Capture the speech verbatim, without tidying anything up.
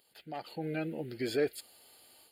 Rechtsmachungen und Gesetze